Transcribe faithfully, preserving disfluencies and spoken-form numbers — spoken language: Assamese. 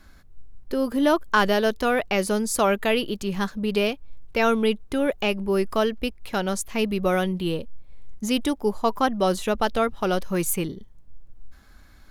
তুঘলক আদালতৰ এজন চৰকাৰী ইতিহাসবিদে তেওঁৰ মৃত্যুৰ এক বৈকল্পিক ক্ষণস্থায়ী বিৱৰণ দিয়ে, যিটো কুশকত বজ্ৰপাতৰ ফলত হৈছিল।